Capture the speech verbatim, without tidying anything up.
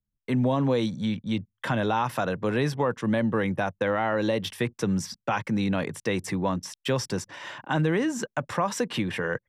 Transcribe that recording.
in one way, you you kind of laugh at it, but it is worth remembering that there are alleged victims back in the United States who want justice. And there is a prosecutor